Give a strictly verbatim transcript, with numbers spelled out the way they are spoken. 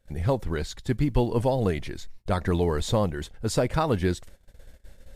and health risks to people of all ages. Doctor Laura Saunders, a psychologist,